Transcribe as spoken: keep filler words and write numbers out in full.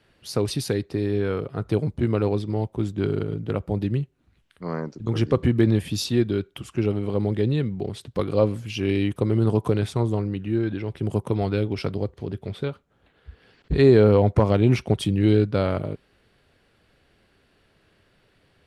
Ça aussi, ça a été euh, interrompu malheureusement à cause de, de la pandémie. Ouais, de Donc, j'ai pas Covid. pu bénéficier de tout ce que j'avais vraiment gagné. Mais bon, c'était pas grave. J'ai eu quand même une reconnaissance dans le milieu, des gens qui me recommandaient à gauche à droite pour des concerts. Et euh, en parallèle, je continuais d'a-